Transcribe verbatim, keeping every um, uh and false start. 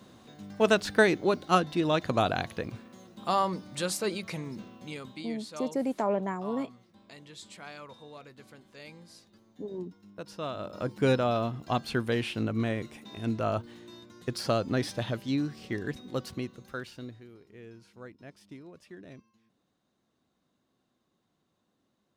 Well, that's great. What uh, do you like about acting? Um, just that you can, you know, be yourself. Chưa chưa đi tàu lần nào luôn đấy. And just try out a whole lot of different things. That's a, a good uh, observation to make, and uh, it's uh, nice to have you here. Let's meet the person who is right next to you. What's your name?